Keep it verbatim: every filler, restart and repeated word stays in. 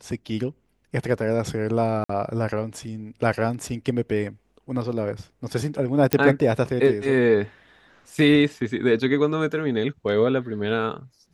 Sekiro es tratar de hacer la, la run sin, la run sin que me peguen una sola vez. No sé si alguna vez te Ah, planteaste hacerte eh, eso. eh, sí, sí, sí. De hecho que cuando me terminé el juego, la primera